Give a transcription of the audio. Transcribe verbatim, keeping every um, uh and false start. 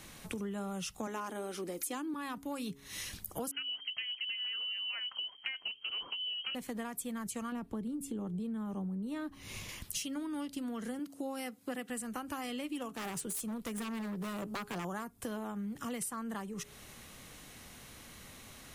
școlar județean, mai apoi o să Federației Naționale a Părinților din România și nu în ultimul rând cu o reprezentantă a elevilor care a susținut examenul de bacalaureat, Alessandra Iuș.